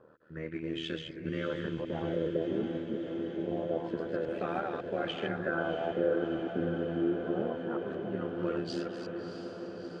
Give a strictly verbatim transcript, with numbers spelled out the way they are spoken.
Maybe it's just nails and flowers. Well, it's just a thought, a question about, uh, you know, what is